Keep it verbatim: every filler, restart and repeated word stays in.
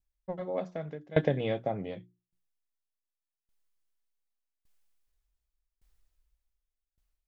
Juego bastante entretenido también.